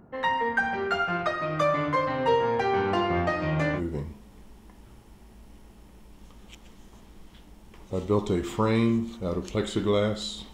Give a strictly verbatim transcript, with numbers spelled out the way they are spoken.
Moving. I built a frame out of plexiglass